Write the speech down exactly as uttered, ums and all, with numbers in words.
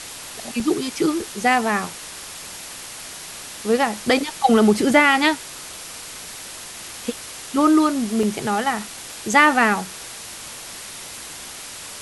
Ví dụ như chữ ra vào. Với cả đây nhá, cùng là một chữ ra nhá. Thì luôn luôn mình sẽ nói là ra vào.